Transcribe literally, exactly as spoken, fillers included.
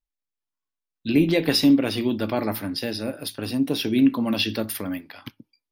L'illa, que sempre ha sigut de parla francesa, es presenta sovint com una ciutat flamenca.